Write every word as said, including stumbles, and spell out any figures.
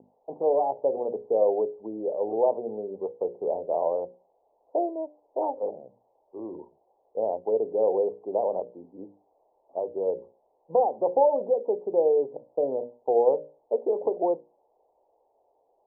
until the last segment of the show, which we lovingly refer to as our famous flashback. Ooh. Yeah, way to go. Way to screw that one up, D P. I did. But before we get to today's famous four, let's hear a quick word